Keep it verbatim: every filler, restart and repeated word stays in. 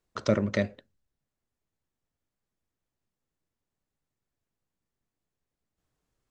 اكتر مكان.